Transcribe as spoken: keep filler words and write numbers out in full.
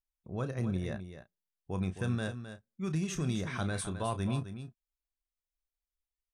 والعلمية. ومن ثم يدهشني حماس البعض منك